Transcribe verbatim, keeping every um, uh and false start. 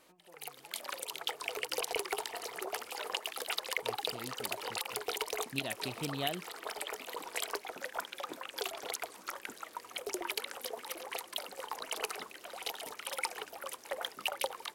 Ok, perfecto. Mira, qué genial.